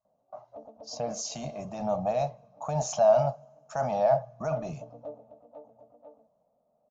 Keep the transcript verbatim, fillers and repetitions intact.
Celle-ci est dénommée Queensland Premier Rugby.